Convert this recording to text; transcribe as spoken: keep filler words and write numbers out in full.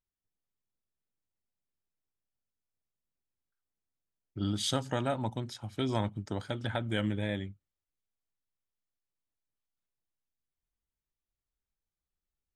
الشفرة لا، ما كنتش حافظها، انا كنت بخلي حد يعملها لي.